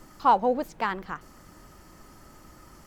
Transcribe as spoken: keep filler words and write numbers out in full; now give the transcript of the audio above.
ขอพบผู้จัดการค่ะ